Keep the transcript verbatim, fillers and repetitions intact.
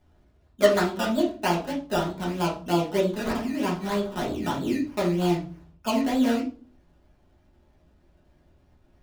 Độ mặn cao nhất tại các trạm Thạnh Lộc và Kênh Cái Đóng là hai phẩy bảy phần ngàn, cống đáy lớn.